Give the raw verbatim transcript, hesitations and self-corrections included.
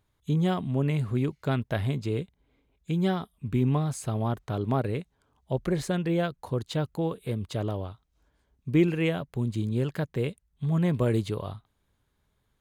ᱤᱧᱟᱹᱜ ᱢᱚᱱᱮ ᱦᱩᱭᱩᱜ ᱠᱟᱱ ᱛᱟᱦᱮᱸ ᱡᱮ ᱤᱧᱟᱹᱜ ᱵᱤᱢᱟᱹ ᱥᱟᱶᱟᱨ ᱛᱟᱞᱢᱟ ᱨᱮ ᱚᱯᱟᱨᱮᱥᱚᱱ ᱨᱮᱭᱟᱜ ᱠᱷᱚᱨᱪᱟ ᱠᱚ ᱮᱢ ᱪᱟᱞᱟᱣᱟ ᱾ ᱵᱤᱞ ᱨᱮᱭᱟᱜ ᱯᱩᱸᱡᱤ ᱧᱮᱞ ᱠᱟᱛᱮ ᱢᱚᱱᱮ ᱵᱟᱹᱲᱤᱡᱚᱜᱼᱟ ᱾